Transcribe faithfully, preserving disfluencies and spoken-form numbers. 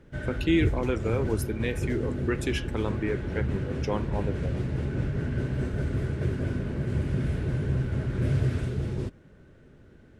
Fakir Oliver was the nephew of British Columbia Premier John Oliver.